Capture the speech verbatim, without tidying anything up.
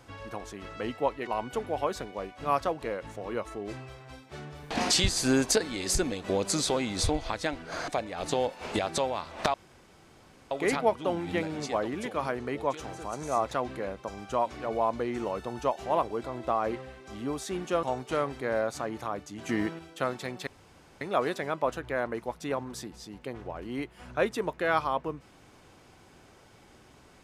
而同時美國亦南中國海成為亞洲嘅火藥庫。其實這也是美國之所以說好像反亞洲亞洲啊，幾國棟認為呢個係美國重返亞洲嘅動作，又話未來動作可能會更大，而要先將擴張嘅勢態止住。詳情請留意一陣間播出嘅美國之音時事經緯。喺節目嘅下半